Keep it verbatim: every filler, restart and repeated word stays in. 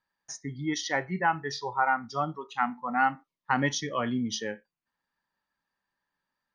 بستگی شدیدم به شوهرم جان رو کم کنم همه چی عالی میشه.